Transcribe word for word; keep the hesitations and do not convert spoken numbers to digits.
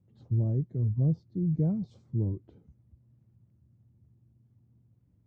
It's like a rusty gas float.